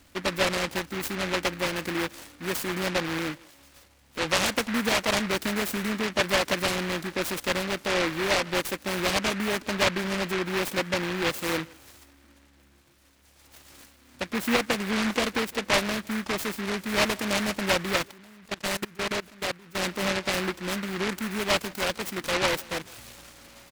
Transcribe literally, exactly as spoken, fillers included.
तक जाना है, फिर तीसरी मंजिल तक जाने के लिए ये सीढ़ियाँ बनी हैं। तो वहाँ तक भी जाकर हम देखेंगे, सीढ़ियों के ऊपर जाकर जानने की कोशिश करेंगे। तो ये आप देख सकते हैं यहाँ पर भी एक पंजाबी में मौजूद ये स्लैब बनी हुई है सेल। तो किसी हद तक जूम करके इसको पढ़ने की कोशिश जरूर की है, लेकिन हमें पंजाबी आती नहीं। तो काइंडली जो लोग पंजाबी जानते हैं वो काइंडली कमेंट जरूर कीजिएगा कि क्या कुछ लिखा हुआ है इस पर।